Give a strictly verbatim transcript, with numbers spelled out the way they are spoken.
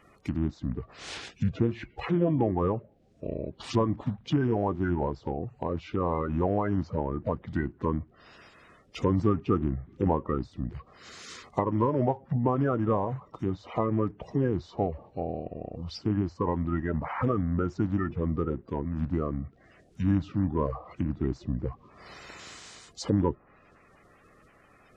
됐습니다. 이천십팔 년도인가요? 어, 부산 국제영화제에 와서 아시아 영화인상을 받기도 했던 전설적인 음악가였습니다. 아름다운 음악뿐만이 아니라 그의 삶을 통해서 어, 세계 사람들에게 많은 메시지를 전달했던 위대한 예술가이기도 했습니다. 삼갑